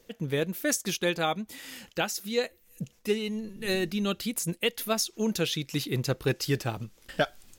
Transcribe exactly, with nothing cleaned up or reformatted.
werden, festgestellt haben, dass wir den, äh, die Notizen etwas unterschiedlich interpretiert haben. Ja.